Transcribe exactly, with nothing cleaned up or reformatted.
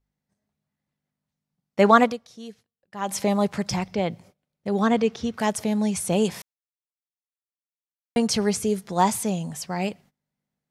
They wanted to keep God's family protected. They wanted to keep God's family safe. To receive blessings, right?